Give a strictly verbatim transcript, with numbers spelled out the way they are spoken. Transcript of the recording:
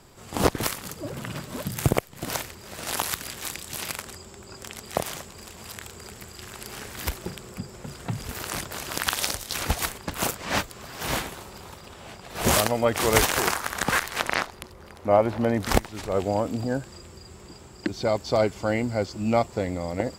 I don't like what I see. Not as many bees as I want in here. This outside frame has nothing on it.